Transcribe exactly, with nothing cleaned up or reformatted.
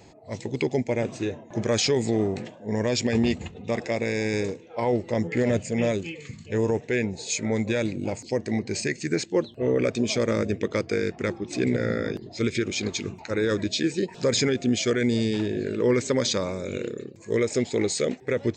Am făcut o comparație cu Brașovul, un oraș mai mic, dar care au campioni naționali, europeni și mondiali la foarte multe secții de sport. La Timișoara, din păcate, prea puțin, să le fie rușine celor care iau decizii, dar și noi timișorenii o lăsăm așa, o lăsăm să o lăsăm, prea puțin.